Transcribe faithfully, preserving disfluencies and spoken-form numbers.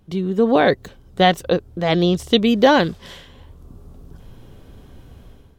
do the work that's uh, that needs to be done.